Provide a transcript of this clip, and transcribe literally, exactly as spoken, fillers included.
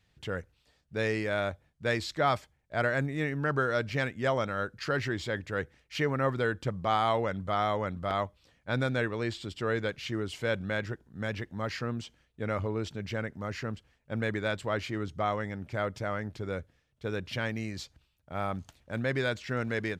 They uh, they scoff at her. And you remember uh, Janet Yellen, our Treasury Secretary, she went over there to bow and bow and bow. And then they released a story that she was fed magic magic mushrooms, you know, hallucinogenic mushrooms. And maybe that's why she was bowing and kowtowing to the to the Chinese. Um, and maybe that's true, and maybe it's